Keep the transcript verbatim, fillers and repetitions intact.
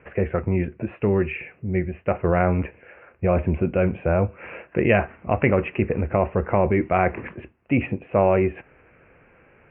This case I can use it for storage, moving stuff around, the items that don't sell. But yeah, I think I'll just keep it in the car for a car boot bag. It's decent size.